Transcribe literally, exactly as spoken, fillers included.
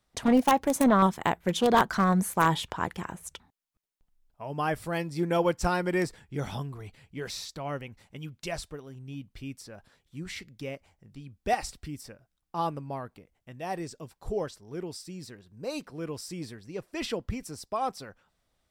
twenty-five percent off at ritual.com slash podcast. Oh, my friends, you know what time it is. You're hungry, you're starving, and you desperately need pizza. You should get the best pizza on the market, and that is, of course, Little Caesars. Make Little Caesars the official pizza sponsor